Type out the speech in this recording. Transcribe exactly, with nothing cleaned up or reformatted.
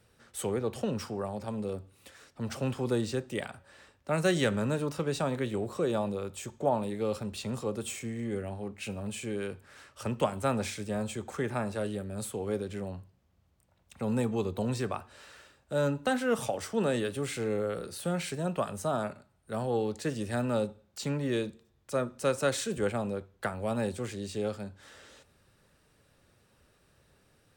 所谓的痛处，然后他们的他们冲突的一些点。但是在也门呢，就特别像一个游客一样的去逛了一个很平和的区域，然后只能去很短暂的时间去窥探一下也门所谓的这种这种内部的东西吧。嗯，但是好处呢，也就是虽然时间短暂，然后这几天呢经历在在在视觉上的感官呢，也就是一些很